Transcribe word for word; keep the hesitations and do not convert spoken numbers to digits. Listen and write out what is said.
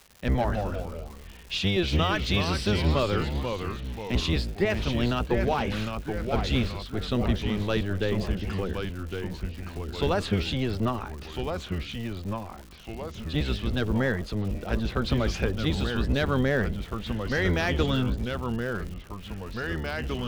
and Martha. She is not Jesus' mother, and she is definitely not the wife of Jesus, which some people in later days have declared. So that's who she is not. So that's who she is not. Jesus was never married. Someone, I just heard somebody say, Jesus was never married. Mary Magdalene was never married. Mary Magdalene.